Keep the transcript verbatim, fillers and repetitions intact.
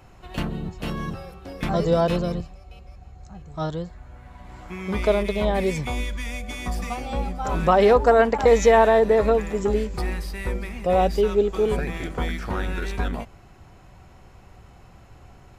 आ रहे आ रहे आ रहे करंट नहीं आ रही थी भाइयों, करंट कैसे आ रहा है देखो, बिजली कराती बिल्कुल।